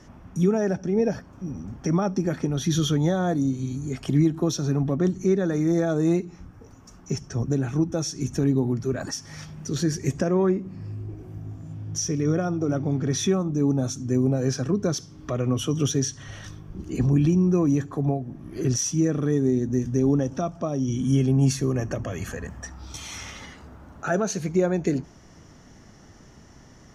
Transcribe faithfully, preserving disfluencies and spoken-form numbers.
Y una de las primeras temáticas que nos hizo soñar y, y escribir cosas en un papel era la idea de esto, de las rutas histórico-culturales. Entonces, estar hoy celebrando la concreción de, unas, de una de esas rutas para nosotros es, es muy lindo y es como el cierre de, de, de una etapa y, y el inicio de una etapa diferente. Además, efectivamente, el